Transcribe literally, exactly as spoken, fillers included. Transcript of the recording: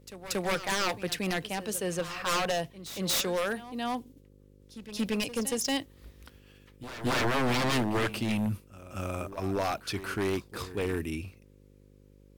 to work out between our campuses of how to ensure, you know, keeping it consistent? Yeah, we're really working uh, a lot to create clarity